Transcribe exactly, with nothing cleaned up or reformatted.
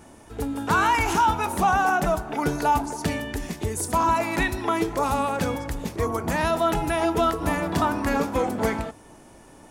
I have a Father who loves me, is fighting my battles. It will never, never, never, never wake.